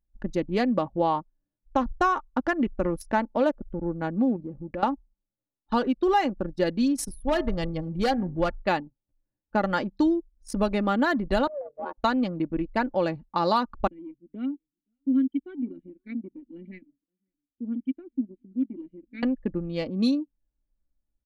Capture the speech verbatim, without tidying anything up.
kejadian bahwa tahta akan diteruskan oleh keturunanmu, Yehuda. Hal itulah yang terjadi sesuai dengan yang dia nubuatkan. Karena itu, sebagaimana di dalam nubuatan yang diberikan oleh Allah kepada Yehuda, Tuhan kita dilahirkan di Betlehem. Tuhan kita sungguh-sungguh dilahirkan ke dunia ini